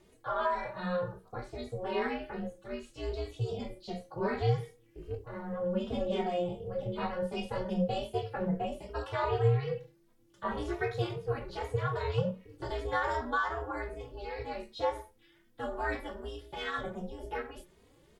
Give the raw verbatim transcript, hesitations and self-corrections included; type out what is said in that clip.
are, um, of course, there's Larry from the Three Stooges. He is just gorgeous. Um, we can give a, we can have him say something basic from the basic vocabulary. Uh, these are for kids who are just now learning, so there's not a lot of words in here. There's just the words that we found that they use every